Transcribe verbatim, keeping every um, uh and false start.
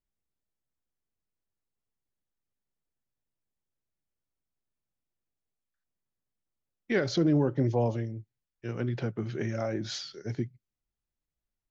Yeah, so any work involving, you know, any type of A Is, I think